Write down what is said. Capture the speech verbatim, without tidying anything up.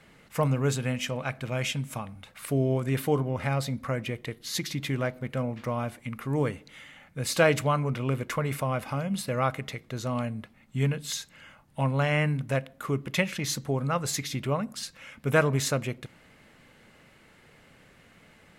from the Residential Activation Fund for the affordable housing project at sixty-two Lake McDonald Drive in Cooroy. The stage one will deliver twenty-five homes, their architect-designed units, on land that could potentially support another sixty dwellings, but that'll be subject to